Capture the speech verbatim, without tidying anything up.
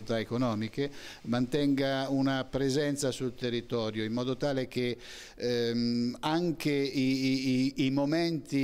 economiche mantenga una presenza sul territorio in modo tale che ehm, anche i, i, i momenti